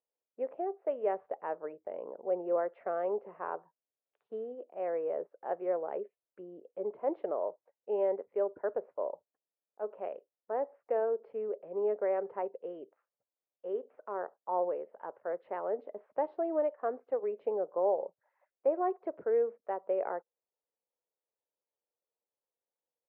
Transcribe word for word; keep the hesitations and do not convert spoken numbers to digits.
You can't say yes to everything when you are trying to have key areas of your life be intentional and feel purposeful. Okay, let's go to Enneagram Type eights. Eights are always up for a challenge, especially when it comes to reaching a goal. They like to prove that they are